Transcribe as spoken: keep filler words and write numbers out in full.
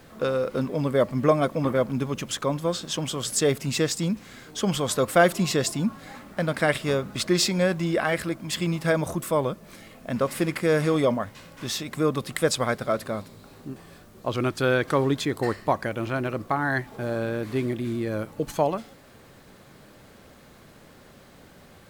uh, een onderwerp, een belangrijk onderwerp, een dubbeltje op zijn kant was. Soms was het zeventien zestien, soms was het ook vijftien zestien. En dan krijg je beslissingen die eigenlijk misschien niet helemaal goed vallen. En dat vind ik uh, heel jammer. Dus ik wil dat die kwetsbaarheid eruit gaat. Als we het uh, coalitieakkoord pakken, dan zijn er een paar uh, dingen die uh, opvallen.